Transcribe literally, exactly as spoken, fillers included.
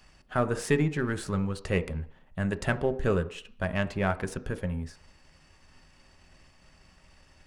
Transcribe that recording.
How the city Jerusalem was taken, and the temple pillaged by Antiochus Epiphanes.